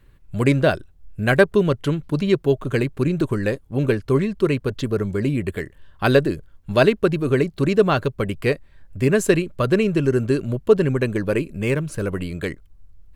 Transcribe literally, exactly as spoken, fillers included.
முடிந்தால், நடப்பு மற்றும் புதிய போக்குகளைப் புரிந்துகொள்ள உங்கள் தொழில்துறை பற்றி வரும் வெளியீடுகள் அல்லது வலைப்பதிவுகளைத் துரிதமாகப் படிக்க தினசரி பதினைந்திலிருந்து முப்பது நிமிடங்கள் வரை நேரம் செலவழியுங்கள்.